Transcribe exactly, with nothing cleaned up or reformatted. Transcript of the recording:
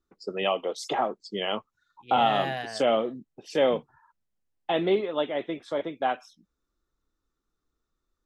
so they all go scouts, you know? Yeah. Um, so, so, and maybe like, I think, so I think that's